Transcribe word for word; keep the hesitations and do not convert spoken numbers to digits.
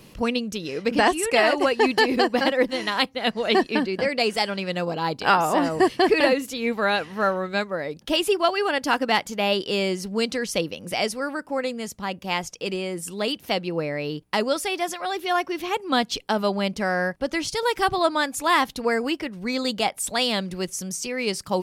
pointing to you because That's you good. know what you do better than I know what you do. There are days I don't even know what I do. Oh. So kudos to you for, uh, for remembering. Casey, what we want to talk about today is winter savings. As we're recording this podcast, it is late February. I will say it doesn't really feel like we've had much of a winter, but there's still a couple of months left where we could really get slammed with some serious cold